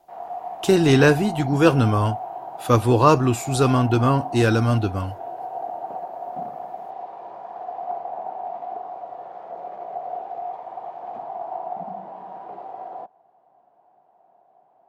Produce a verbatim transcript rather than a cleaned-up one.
Quel est l'avis du Gouvernement ? Favorable au sous-amendement et à l'amendement.